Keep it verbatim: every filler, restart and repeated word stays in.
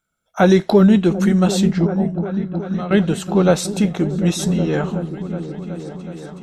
Elle est connue depuis Macedjougou, mari de Scholastique Besnier.